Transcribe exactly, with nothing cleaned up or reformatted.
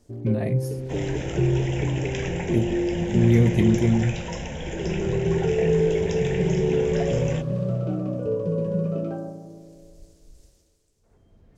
Nice. New thinking.